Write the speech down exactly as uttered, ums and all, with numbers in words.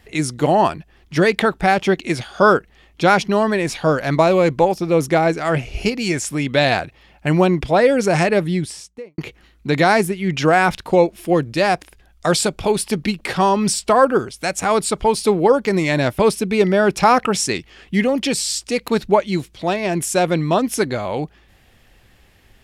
is gone. Drake Kirkpatrick is hurt. Josh Norman is hurt. And by the way, both of those guys are hideously bad. And when players ahead of you stink, the guys that you draft, quote, for depth are supposed to become starters. That's how it's supposed to work in the N F L. It's supposed to be a meritocracy. You don't just stick with what you've planned seven months ago.